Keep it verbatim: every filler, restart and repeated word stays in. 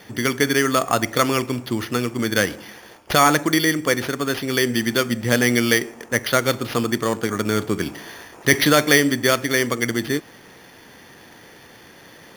കുട്ടികൾക്കെതിരെയുള്ള അതിക്രമങ്ങൾക്കും ചൂഷണങ്ങൾക്കുമെതിരായി ചാലക്കുടിയിലെയും പരിസര പ്രദേശങ്ങളിലെയും വിവിധ വിദ്യാലയങ്ങളിലെ രക്ഷാകർതൃ സമിതി പ്രവർത്തകരുടെ നേതൃത്വത്തിൽ രക്ഷിതാക്കളെയും വിദ്യാർത്ഥികളെയും പങ്കെടുപ്പിച്ച്